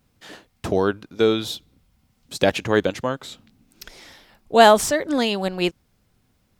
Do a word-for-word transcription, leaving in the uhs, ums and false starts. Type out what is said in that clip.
toward those statutory benchmarks? Well, certainly when we